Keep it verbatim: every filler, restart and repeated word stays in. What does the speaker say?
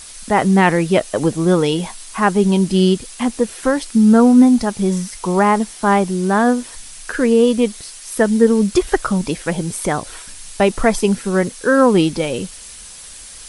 That matter yet with Lily, having indeed, at the first moment of his gratified love, created some little difficulty for himself by pressing for an early day,